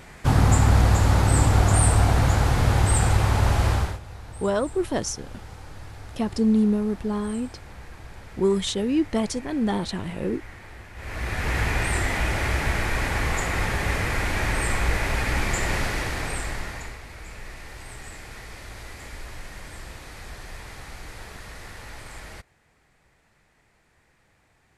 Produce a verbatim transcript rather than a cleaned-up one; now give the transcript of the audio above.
Well, Professor, Captain Nemo replied, we'll show you better than that, I hope.